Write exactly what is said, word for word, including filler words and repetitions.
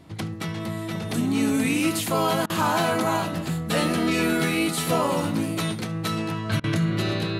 When you reach for the high rock, then you reach for me.